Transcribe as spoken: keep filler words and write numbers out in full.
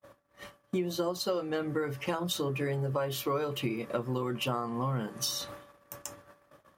He was also a member of council during the Viceroyalty of Lord John Lawrence.